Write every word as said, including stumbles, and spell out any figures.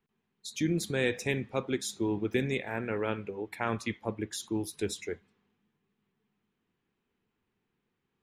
Students may attend public school within the Anne Arundel County Public Schools district.